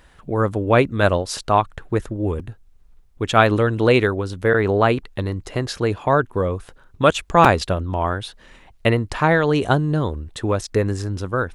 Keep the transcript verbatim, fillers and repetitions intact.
were of white metal stocked with wood, which I learned later was very light and intensely hard growth, much prized on Mars, and entirely unknown to us denizens of Earth.